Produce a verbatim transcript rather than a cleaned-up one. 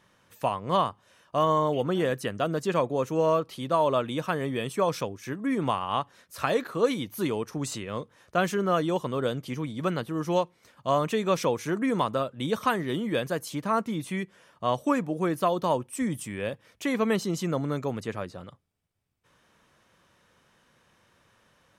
仿啊，嗯，我们也简单的介绍过，说提到了离汉人员需要手持绿码才可以自由出行。但是呢，也有很多人提出疑问呢，就是说，呃，这个手持绿码的离汉人员在其他地区，呃，会不会遭到拒绝？这方面信息能不能给我们介绍一下呢？